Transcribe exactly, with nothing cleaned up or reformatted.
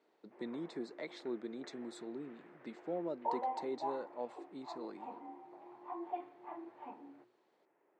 But Benito is actually Benito Mussolini, the former dictator of Italy.